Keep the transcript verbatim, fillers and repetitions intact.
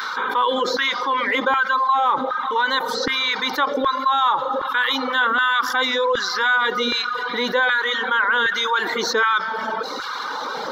فأوصيكم عباد الله ونفسي بتقوى الله، فإنها خير الزاد لدار المعاد والحساب.